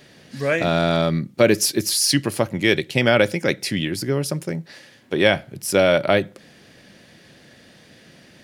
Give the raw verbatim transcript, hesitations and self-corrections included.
Right. Um, but it's it's super fucking good. It came out I think like two years ago or something. But yeah, it's uh, I.